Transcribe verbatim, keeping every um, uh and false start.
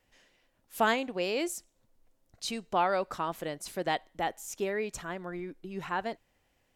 Find ways to borrow confidence for that, that scary time where you, you haven't